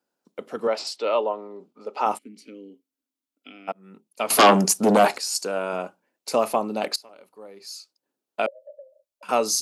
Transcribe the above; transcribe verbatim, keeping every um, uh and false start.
progressed along the path until um, I found the next uh, until I found the next site of grace. Uh, has